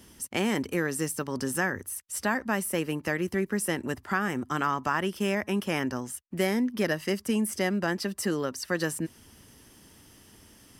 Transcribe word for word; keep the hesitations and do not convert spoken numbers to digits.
and irresistible desserts. Start by saving thirty-three percent with Prime on all body care and candles. Then get a fifteen-stem bunch of tulips for just